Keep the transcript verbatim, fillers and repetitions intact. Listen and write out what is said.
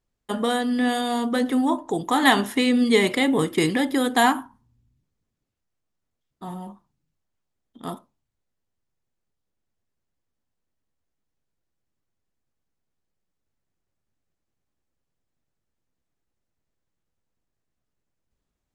Bên ờ, bên Trung Quốc cũng có làm phim về cái bộ truyện đó chưa ta? Ờ, ờ,